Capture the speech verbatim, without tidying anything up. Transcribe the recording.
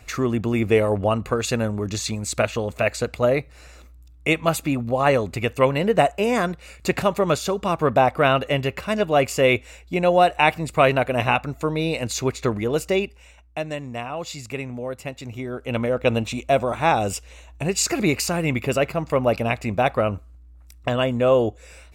truly believe they are one person and we're just seeing special effects at play. It must be wild to get thrown into that and to come from a soap opera background and to kind of like say, you know what, acting's probably not going to happen for me and switch to real estate. And then now she's getting more attention here in America than she ever has. And it's just going to be exciting because I come from like an acting background and I know